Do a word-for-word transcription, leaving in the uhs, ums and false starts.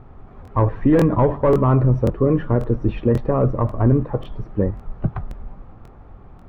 Auf vielen aufrollbaren Tastaturen schreibt es sich schlechter als auf einem Touchdisplay.